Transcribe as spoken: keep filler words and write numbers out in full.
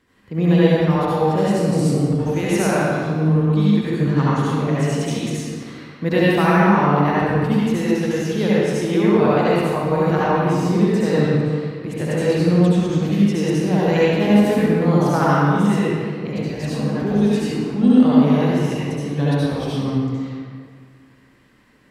Det mener jeg Claus Borg Christensen, professor i immunologi ved Københavns Universitet. Med den fejlmargen er der på kviktest risikerer at skæve og alt for høje daglige smittetal. Hvis der tages nogle tusind kviktest hver dag, kan fem hundrede svar vise, at personen er positiv uden at være